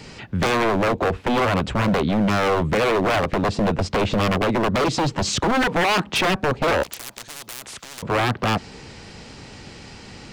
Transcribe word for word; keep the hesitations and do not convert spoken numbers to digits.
very local feel, and it's one that you know very well if you listen to the station on a regular basis. The School of Rock, Chapel Hill. Rock.